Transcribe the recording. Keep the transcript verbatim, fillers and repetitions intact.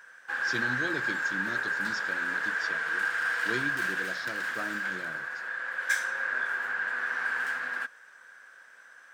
Se non vuole che il filmato finisca nel notiziario, Wade deve lasciare Crime Alert.